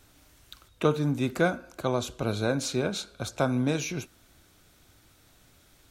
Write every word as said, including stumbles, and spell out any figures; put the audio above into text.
Tot indica que les presències estan més justificades.